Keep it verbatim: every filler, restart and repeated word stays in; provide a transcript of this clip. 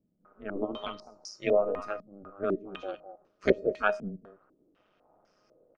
you know, a lot of times C-level has really trying to push the customer